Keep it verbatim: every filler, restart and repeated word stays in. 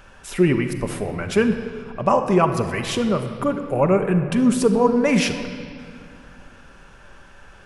Three weeks before mentioned, about the observation of good order and due subordination.